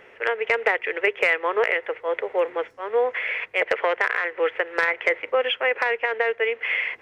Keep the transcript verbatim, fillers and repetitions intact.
میتونم بگم در جنوب کرمان و ارتفاعات هرمزگان و ارتفاعات البرز مرکزی بارش‌های پراکنده رو داریم.